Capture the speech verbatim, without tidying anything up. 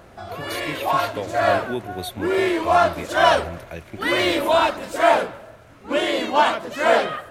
Kürzlich verstorbenen Urgroßmutter graben wir allerhand alten Kram.